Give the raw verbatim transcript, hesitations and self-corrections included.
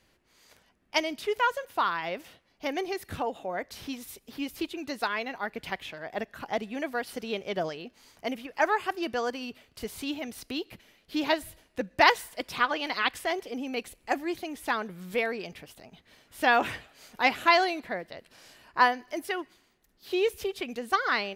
And in two thousand five, him and his cohort, he's, he's teaching design and architecture at a, at a university in Italy. And if you ever have the ability to see him speak, he has the best Italian accent, and he makes everything sound very interesting. So I highly encourage it. Um, and so he's teaching design